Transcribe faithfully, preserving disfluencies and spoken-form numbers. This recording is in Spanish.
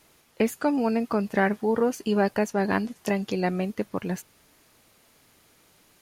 Es común encontrar burros y vacas vagando tranquilamente por las calles.